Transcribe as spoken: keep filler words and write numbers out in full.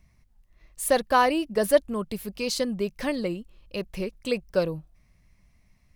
ਸਰਕਾਰੀ gazette notification ਦੇਖਣ ਲਈ ਇੱਥੇ ਕਲਿੱਕ ਕਰੋ।